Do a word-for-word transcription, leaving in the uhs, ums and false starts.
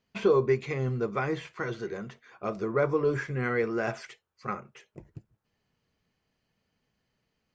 He also became the vice president of the Revolutionary Left Front.